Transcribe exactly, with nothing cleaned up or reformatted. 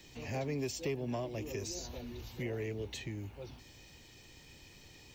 Having this stable mount like this, we are able to